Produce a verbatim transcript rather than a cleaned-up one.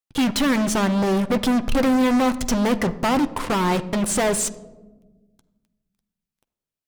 He turns on me, looking pretty enough to make a body cry, and says,